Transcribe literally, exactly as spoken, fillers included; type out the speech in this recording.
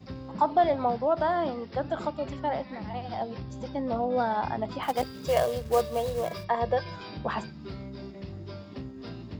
تقبل الموضوع ده، يعني بجد الخطوة دي فرقت معايا قوي. حسيت ان هو انا في حاجات كتير قوي جوه دماغي اهدى، وحسيت